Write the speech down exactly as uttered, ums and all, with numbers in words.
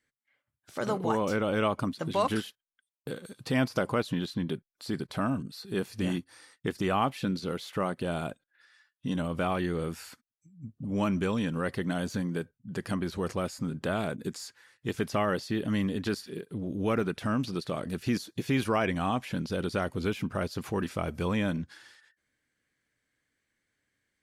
For the what? Well, it, it all comes... The book? Just, uh, to answer that question, you just need to see the terms. If the yeah. if the options are struck at, you know, a value of one billion dollars, recognizing that the company's worth less than the debt, it's if it's R S U, I mean, it just, what are the terms of the stock? If he's if he's writing options at his acquisition price of forty-five billion dollars,